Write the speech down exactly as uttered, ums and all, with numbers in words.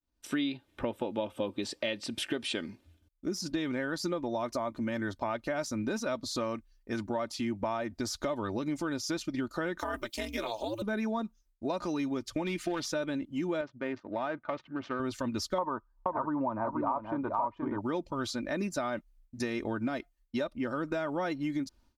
free Pro Football Focus ad subscription. This is David Harrison of the Locked On Commanders podcast, and this episode is brought to you by Discover. Looking for an assist with your credit card but can't get a hold of anyone? Luckily, with twenty-four seven U S-based live customer service from Discover, everyone has everyone the option has to the talk option. to a real person anytime, day or night. Yep, you heard that right. You can